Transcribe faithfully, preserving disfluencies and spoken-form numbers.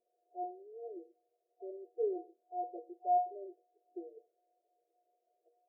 and me contained at the department store.